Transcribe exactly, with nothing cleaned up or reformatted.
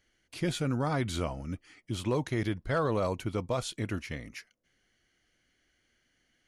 Kiss and Ride Zone is located parallel to the bus interchange.